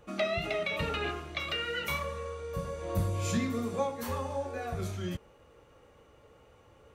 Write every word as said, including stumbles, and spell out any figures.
She was walking on down the street.